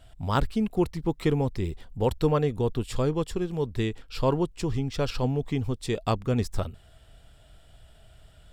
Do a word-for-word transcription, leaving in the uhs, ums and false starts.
মার্কিন কর্তৃপক্ষের মতে, বর্তমানে গত ছয় বছরের মধ্যে সর্বোচ্চ হিংসার সম্মুখীন হচ্ছে আফগানিস্তান।